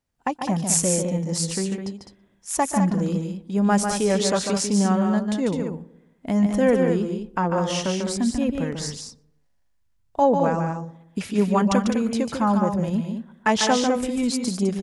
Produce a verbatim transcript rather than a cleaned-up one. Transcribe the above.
I can't say it in the street. Secondly, you must hear Sophie Simeonovna too. And thirdly, I will show you some papers. Oh well, if you want to agree to come with me, I shall refuse to give